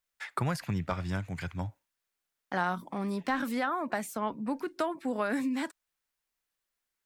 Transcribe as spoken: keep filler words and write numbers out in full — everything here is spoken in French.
Comment est-ce qu'on y parvient concrètement ? Alors, on y parvient en passant beaucoup de temps pour euh, mettre